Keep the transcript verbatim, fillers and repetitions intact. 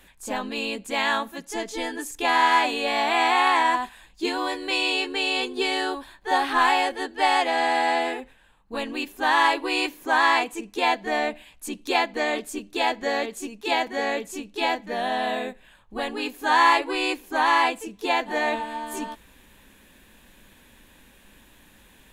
Tell me you're down for touching the sky, yeah. You and me, me and you, the higher the better. When we fly, we fly together, together, together, together, together. When we fly, we fly together, together.